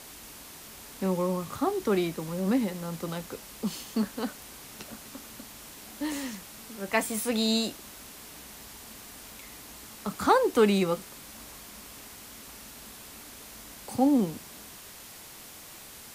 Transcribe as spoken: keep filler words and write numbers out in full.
でもこれカントリーとも読めへん、なんとなく難しすぎ。あ、カントリーはコン